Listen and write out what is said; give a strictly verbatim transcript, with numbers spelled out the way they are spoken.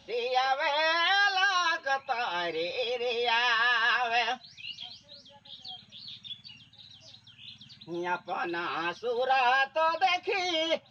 રિયાવે લાગતા રે રિયાવે अपना सूरत देखी